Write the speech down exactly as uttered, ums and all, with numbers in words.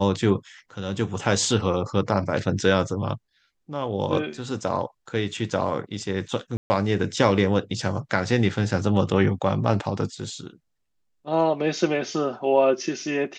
后就可能就不太适合喝蛋白粉这样子嘛。那我就对，是找可以去找一些专专业的教练问一下嘛。感谢你分享这么多有关慢跑的知识。啊，没事没事，我其实也